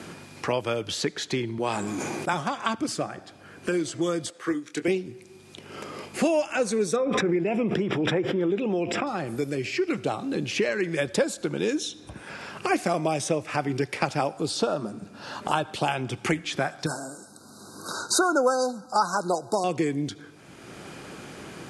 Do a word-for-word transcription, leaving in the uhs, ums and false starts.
Proverbs sixteen one. Now, how apposite those words prove to be. For as a result of eleven people taking a little more time than they should have done in sharing their testimonies, I found myself having to cut out the sermon I planned to preach that day. So in a way, I had not bargained